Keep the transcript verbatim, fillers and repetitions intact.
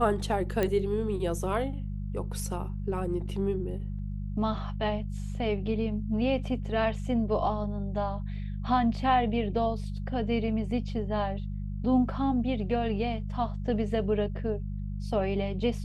Hançer kaderimi mi yazar yoksa lanetimi mi? Mahvet sevgilim, niye titrersin bu anında? Hançer bir dost kaderimizi çizer. Dunkan bir gölge tahtı bize bırakır. Söyle cesur